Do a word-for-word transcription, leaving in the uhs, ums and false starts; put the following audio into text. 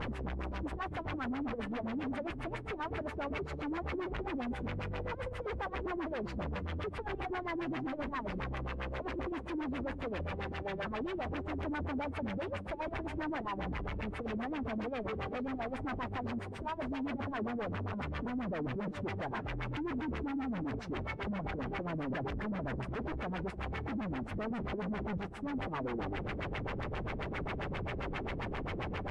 Está falando do dia, mas ele é essencial para o seu autoestima e para a independência. Como você está falando de igreja? Isso não é meu marido de verdade. Ele precisa de você. A Marília precisa ter uma conversa bem séria com esse namorado. Se ele não entender, ele merece uma passagem suave de vida para alguém. Não mandou, não explica lá. Não disse não, não, não, não explica. Não, não, não, não, não, não, não, não, explica, mas realmente deve ter uma condição para ela.